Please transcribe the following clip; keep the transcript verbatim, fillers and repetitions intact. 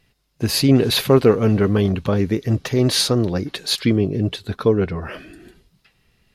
The scene is further undermined by the intense sunlight streaming into the corridor.